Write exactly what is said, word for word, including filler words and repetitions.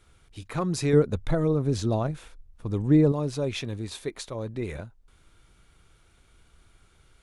He comes here at the peril of his life for the realization of his fixed idea.